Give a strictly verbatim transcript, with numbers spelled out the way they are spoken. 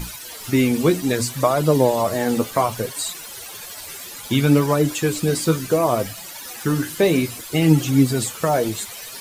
being witnessed by the law and the prophets, even the righteousness of God through faith in Jesus Christ